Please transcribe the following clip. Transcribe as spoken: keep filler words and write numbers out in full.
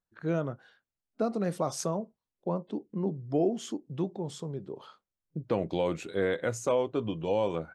Bacana, tanto na inflação quanto no bolso do consumidor. Então, Cláudio, é, essa alta do dólar,